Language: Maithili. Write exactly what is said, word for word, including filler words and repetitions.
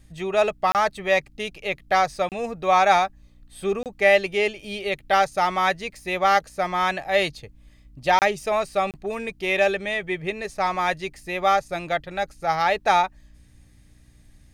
जुड़ल पाँच व्यक्तिक एकटा समूह द्वारा शुरू कयल गेल ई एकटा सामाजिक सेवाक समान अछि जाहिसँ सम्पूर्ण केरलमे विभिन्न सामाजिक सेवा संगठनक सहायता